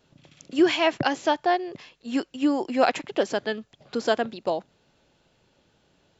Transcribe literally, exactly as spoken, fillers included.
you have a certain you you you're attracted to a certain to certain people.